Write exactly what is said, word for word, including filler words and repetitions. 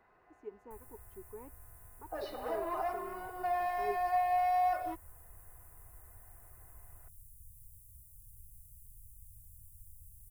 diễn ra các cuộc truy quét, bắt giữ những người tại Syria ở miền Tây.